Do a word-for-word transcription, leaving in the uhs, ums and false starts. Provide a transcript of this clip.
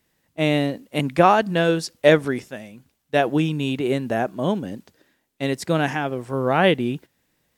And and God knows everything that we need in that moment, and it's going to have a variety.